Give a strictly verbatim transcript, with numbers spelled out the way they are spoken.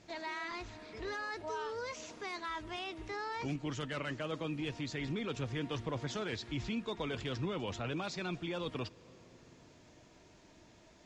Lotus, Pegaventos. Un curso que ha arrancado con dieciséis mil ochocientos profesores y cinco colegios nuevos. Además, se han ampliado otros